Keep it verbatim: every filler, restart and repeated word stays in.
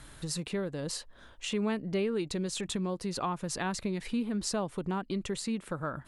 To secure this, she went daily to Mister Tumulty's office asking if he himself would not intercede for her.